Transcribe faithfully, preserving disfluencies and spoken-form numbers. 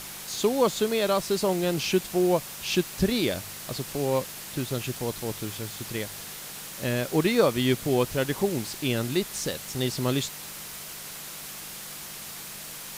Så summeras säsongen tjugotvå tjugotre, alltså tjugohundratjugotvå tjugohundratjugotre. Eh, och det gör vi ju på traditionsenligt sätt. Ni som har lyssnat